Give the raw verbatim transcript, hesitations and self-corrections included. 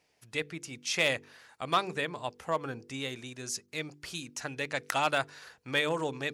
Deputy Chair. Among them are prominent D A leaders M P Thandeka Gqada, mayoral